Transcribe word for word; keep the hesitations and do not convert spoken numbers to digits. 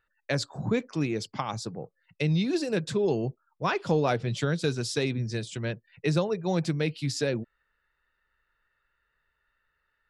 as quickly as possible. And using a tool like whole life insurance as a savings instrument is only going to make you say,